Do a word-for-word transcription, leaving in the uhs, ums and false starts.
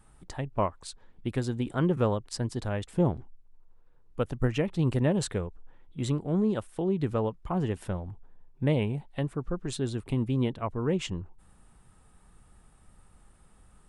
tight box because of the undeveloped sensitized film. But the projecting kinetoscope, using only a fully developed positive film, may, and for purposes of convenient operation,